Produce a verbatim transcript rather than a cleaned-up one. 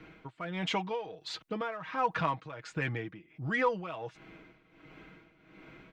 or financial goals, no matter how complex they may be. Real wealth